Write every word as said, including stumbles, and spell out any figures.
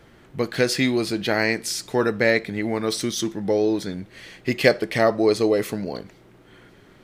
because he was a Giants quarterback and he won those two Super Bowls and he kept the Cowboys away from one.